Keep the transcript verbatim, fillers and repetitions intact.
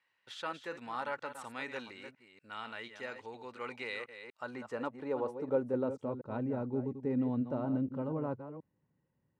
ವರ್ಷಾಂತ್ಯದ ಮಾರಾಟದ ಸಮಯದಲ್ಲಿ ನಾನ್ ಐಕಿಯಾಗ್ ಹೋಗೋದ್ರೊಳಗೆ ಅಲ್ಲಿ ಜನಪ್ರಿಯ ವಸ್ತುಗಳ್ದೆಲ್ಲ ಸ್ಟಾಕ್ ಖಾಲಿ ಆಗೋಗುತ್ತೇನೋ ಅಂತ ನಂಗ್ ಕಳವಳ ಆಗ್ತಿದೆ.